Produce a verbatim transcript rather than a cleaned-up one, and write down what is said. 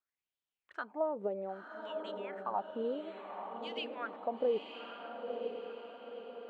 Portanto, lá venha um colaborador falar comigo e eu digo, olha, comprei.